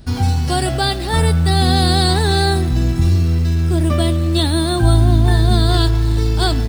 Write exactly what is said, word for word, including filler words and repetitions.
Korban harta, korban nyawa.